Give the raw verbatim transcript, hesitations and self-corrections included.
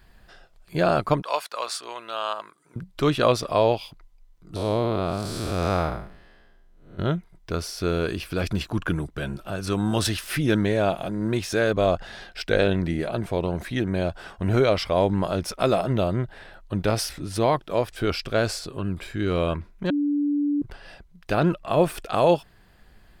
Ja, kommt oft aus so einer durchaus auch so, äh, ne, dass äh, ich vielleicht nicht gut genug bin. Also muss ich viel mehr an mich selber stellen, die Anforderungen viel mehr und höher schrauben als alle anderen. Und das sorgt oft für Stress und für, ja, dann oft auch